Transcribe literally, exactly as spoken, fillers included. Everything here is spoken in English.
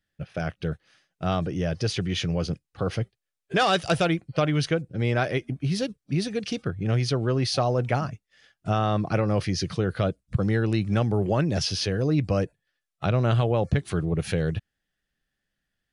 a factor. Um, but yeah, distribution wasn't perfect. No, I, I thought he thought he was good. I mean, I, he's a he's a good keeper. You know, he's a really solid guy. Um, I don't know if he's a clear-cut Premier League number one necessarily, but I don't know how well Pickford would have fared.